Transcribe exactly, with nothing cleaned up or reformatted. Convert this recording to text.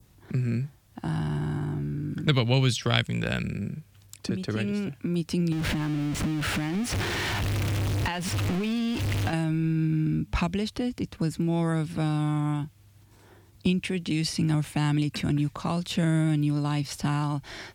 Mm-hmm. Um, no, but what was driving them to, meeting, to register? Meeting new families, new friends. As we um, published it, it was more of uh, introducing our family to a new culture, a new lifestyle.